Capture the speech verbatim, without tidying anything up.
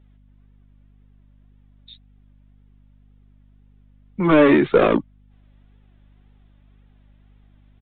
भाई साहब